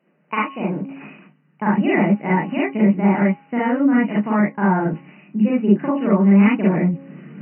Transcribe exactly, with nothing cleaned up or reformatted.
action uh, heroes, uh, characters that are so much a part of Disney cultural vernacular.